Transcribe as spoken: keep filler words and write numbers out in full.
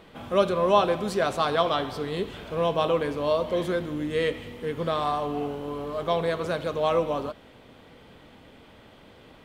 တော့ကျွန်တော်တို့ကလည်းသူ့ဆရာစာရောက်လာပြီဆိုရင်ကျွန်တော်တို့ဘာလုပ်လဲဆိုတော့သုံးဆွဲသူရဲ့ခုနဟိုအကောင့်တွေကပတ်စံဖြတ်သွားတော့ပါဆို